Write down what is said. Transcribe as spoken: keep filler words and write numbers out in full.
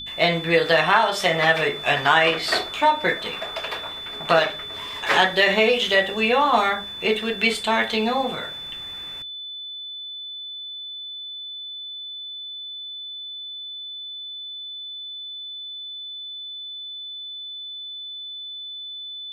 and build a house and have a, a nice property. But at the age that we are, it would be starting over.